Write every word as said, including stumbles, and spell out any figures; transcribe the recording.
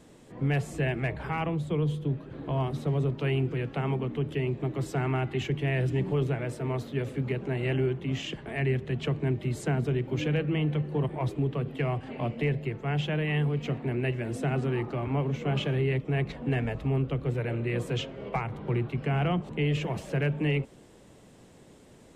Messze meg háromszoroztuk a szavazataink, vagy a támogatottjainknak a számát, és hogyha ehhez még hozzáveszem azt, hogy a független jelölt is elérte csak nem tíz százalékos eredményt, akkor azt mutatja a térkép Vásárhelyen, hogy csak nem negyven százalék a marosvásárhelyieknek nemet mondtak az er em dé es-es pártpolitikára, és azt szeretnék,